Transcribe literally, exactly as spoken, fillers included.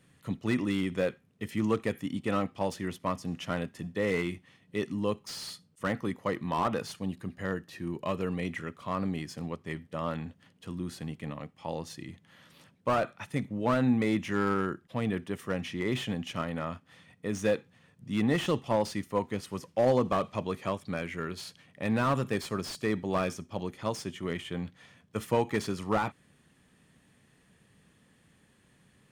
completely that if you look at the economic policy response in China today, it looks, frankly, quite modest when you compare it to other major economies and what they've done to loosen economic policy. But I think one major point of differentiation in China is that the initial policy focus was all about public health measures, and now that they've sort of stabilized the public health situation, the focus is rapid.